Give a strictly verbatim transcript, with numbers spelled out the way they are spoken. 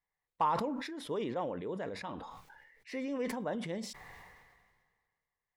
把头之所以让我留在了上头，是因为他完全